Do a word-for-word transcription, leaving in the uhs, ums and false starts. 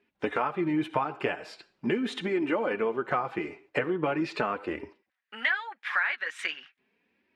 The Coffee News Podcast. News to be enjoyed over coffee. Everybody's talking. No privacy.